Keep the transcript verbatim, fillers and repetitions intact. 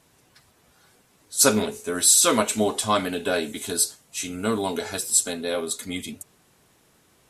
Suddenly, there is so much more time in a day because she no longer has to spend hours commuting.